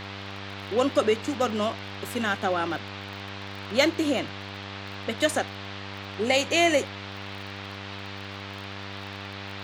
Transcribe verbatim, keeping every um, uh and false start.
wonko ɓe cuɓatno fina tawa maɓɓe yanti hen ɓe cosat leyɗele